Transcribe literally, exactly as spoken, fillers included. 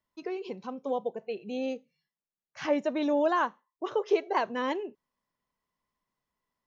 พี่ก็ยังเห็นทำตัวปกติดีใครจะไปรู้ล่ะว่าเขาคิดแบบนั้น